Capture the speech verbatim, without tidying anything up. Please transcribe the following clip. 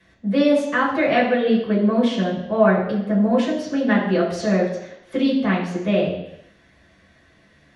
This after every liquid motion or if the motions may not be observed three times a day.